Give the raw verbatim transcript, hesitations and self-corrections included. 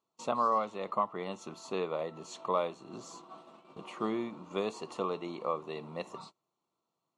To summarise, our comprehensive survey discloses the true versatility of their method.